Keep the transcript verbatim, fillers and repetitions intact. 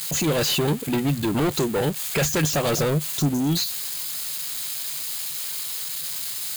Configuration, les villes de Montauban, Castelsarrasin, Toulouse,